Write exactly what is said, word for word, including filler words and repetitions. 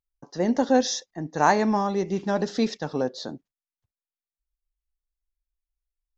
twintigers en trije manlju dy't nei de fyftich lutsen.